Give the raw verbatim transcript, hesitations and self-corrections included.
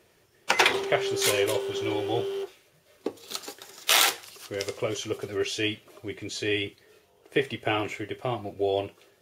cash the sale off as normal. If we have a closer look at the receipt, we can see fifty pounds through Department one